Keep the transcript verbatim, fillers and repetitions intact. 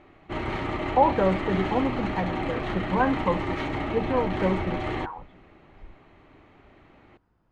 AllDose were the only competitors to Glenn Close's digital dosing technology.